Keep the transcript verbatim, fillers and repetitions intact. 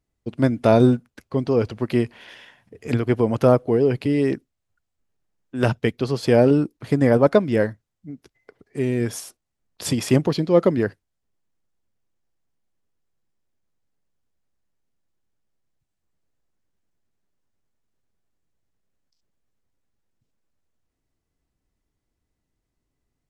salud mental con todo esto, porque en lo que podemos estar de acuerdo es que el aspecto social general va a cambiar. Es, sí, cien por ciento va a cambiar.